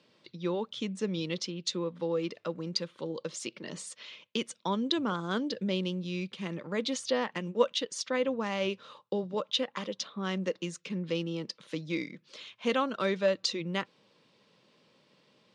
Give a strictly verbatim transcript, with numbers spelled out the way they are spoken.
your kids' immunity to avoid a winter full of sickness. It's on demand, meaning you can register and watch it straight away or watch it at a time that is convenient for you. Head on over to nat